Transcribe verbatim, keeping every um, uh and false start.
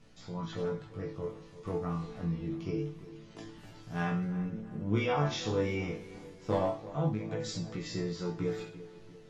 sponsored record program in the U K. Um, we actually thought, I'll be bits and pieces, there'll be a